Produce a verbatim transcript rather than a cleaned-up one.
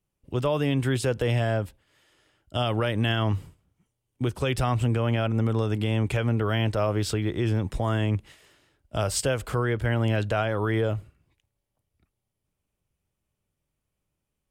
with all the injuries that they have uh, right now, with Klay Thompson going out in the middle of the game, Kevin Durant obviously isn't playing. Uh, Steph Curry apparently has diarrhea.